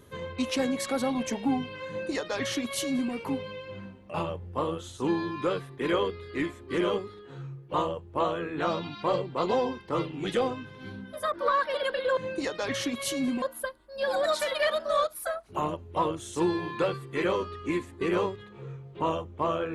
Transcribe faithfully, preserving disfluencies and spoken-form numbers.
И чайник сказал утюгу: я дальше идти не могу. А посуда вперед и вперед, по полям, по болотам идем. Заплакали люблю, я дальше идти не могу. Не лучше ли вернуться? А посуда вперед и вперед, по полям.